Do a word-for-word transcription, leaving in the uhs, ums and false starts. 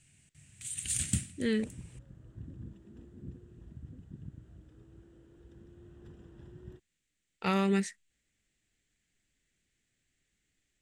امم اه مثلا.